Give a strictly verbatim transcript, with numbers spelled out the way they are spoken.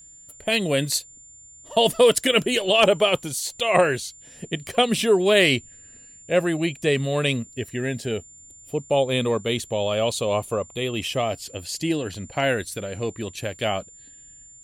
Penguins, although it's going to be a lot about the Stars. It comes your way every weekday morning if you're into football and or baseball. I also offer up daily shots of Steelers and Pirates that I hope you'll check out.